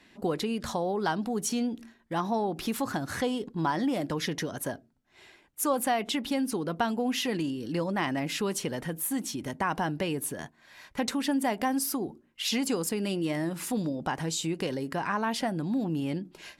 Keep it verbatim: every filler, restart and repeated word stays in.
裹着一头蓝布巾，然后皮肤很黑，满脸都是褶子。坐在制片组的办公室里，刘奶奶说起了她自己的大半辈子。她出生在甘肃，十九岁那年，父母把她许给了一个阿拉善的牧民，